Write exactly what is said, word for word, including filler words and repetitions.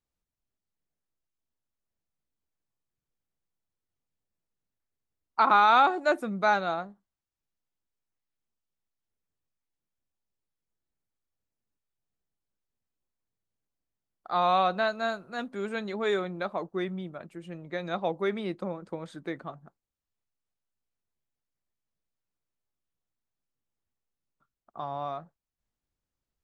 啊，那怎么办呢？哦，那那那，比如说你会有你的好闺蜜嘛，就是你跟你的好闺蜜同同时对抗她。哦